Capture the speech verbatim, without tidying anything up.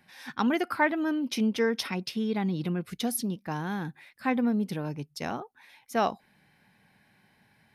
아무래도 cardamom, ginger, chai tea라는 이름을 붙였으니까 cardamom이 들어가겠죠. 그래서